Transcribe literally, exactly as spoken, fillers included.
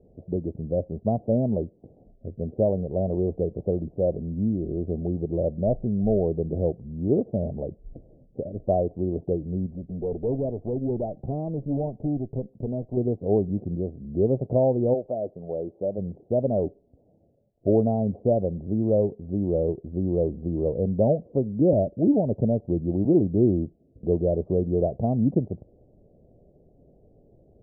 biggest investments. My family has been selling Atlanta real estate for thirty-seven years, and we would love nothing more than to help your family satisfy its real estate needs. You can go to road riders radio dot com if you want to to c- connect with us, or you can just give us a call the old-fashioned way, seven seven zero, four nine seven, zero zero zero zero. And don't forget, we want to connect with you. We really do. go gaddis radio dot com. You can subscribe.